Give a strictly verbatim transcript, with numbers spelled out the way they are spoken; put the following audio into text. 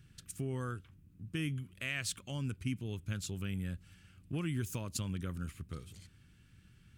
for big ask on the people of Pennsylvania. What are your thoughts on the governor's proposal?